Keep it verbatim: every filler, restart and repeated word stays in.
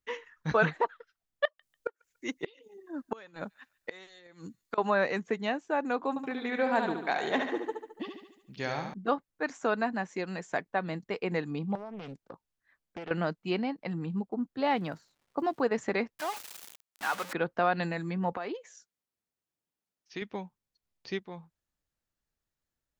Por sí. Bueno, em, como enseñanza, no compren libros a Lucas, ¿ya? Ya. Dos personas nacieron exactamente en el mismo momento, pero no tienen el mismo cumpleaños. ¿Cómo puede ser esto? Ah, porque no estaban en el mismo país. Sí, po. Sí, po.